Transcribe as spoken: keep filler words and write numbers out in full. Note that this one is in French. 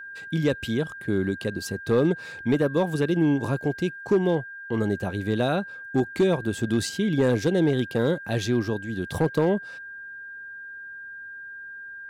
Il y a pire que le cas de cet homme, mais d'abord vous allez nous raconter comment on en est arrivé là. Au cœur de ce dossier, il y a un jeune Américain, âgé aujourd'hui de trente ans.